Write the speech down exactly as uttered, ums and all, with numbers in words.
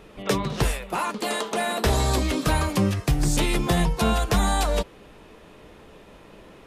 Entonces, pa' que preguntan si me conocen.